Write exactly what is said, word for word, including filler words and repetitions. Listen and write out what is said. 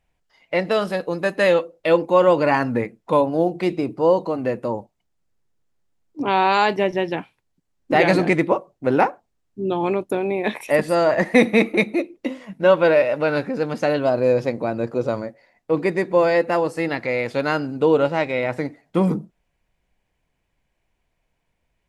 Entonces, un teteo es un coro grande, con un kitipó, con de todo. Ah, ya, ya, ya. ¿Sabes qué Ya, es un ya. kitipó? ¿Verdad? No, no tengo ni idea qué Eso. es. No, pero eh, bueno, es que se me sale el barrio de vez en cuando, escúchame. Un kitipó es esta bocina que suenan duro, o sea, que hacen tum.